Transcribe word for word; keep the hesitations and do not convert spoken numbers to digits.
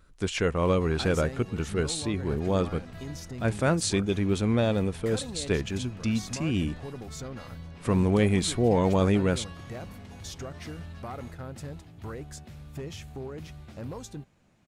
the shirt all over his head. I couldn't at first see who he was, but I fancied that he was a man in the first stages of D T, from the way he swore while he rested. Depth, structure, bottom content, brakes, fish, forage, and most